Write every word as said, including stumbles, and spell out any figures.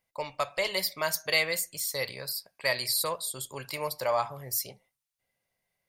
Con papeles más breves y serios, realizó sus últimos trabajos en cine.